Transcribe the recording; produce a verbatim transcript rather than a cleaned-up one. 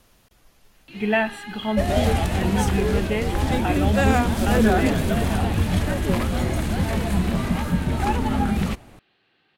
Glace grandit d'un milieu modeste à l'embauche à l'ouest.